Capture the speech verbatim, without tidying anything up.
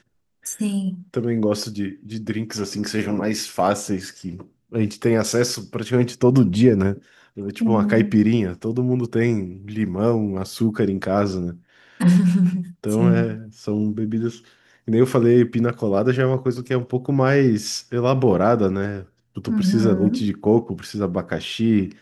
Sim. Também gosto de, de drinks assim que sejam mais fáceis, que a gente tem acesso praticamente todo dia, né? Tipo uma Uhum. caipirinha, todo mundo tem limão, açúcar em casa, né? Então Sim. é, são bebidas, que nem eu falei, pina colada já é uma coisa que é um pouco mais elaborada, né? Tu precisa leite Uhum. de coco, precisa abacaxi.